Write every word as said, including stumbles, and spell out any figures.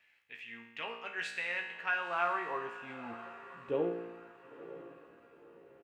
If you don't understand Kyle Lowry, or if you don't